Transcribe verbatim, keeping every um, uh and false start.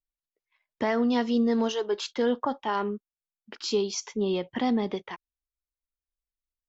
Pełnia winy może być tylko tam, gdzie istnieje premedytacja.